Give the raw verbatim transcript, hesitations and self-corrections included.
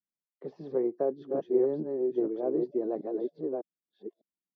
Aquestes varietats es consideren de vegades dialectes.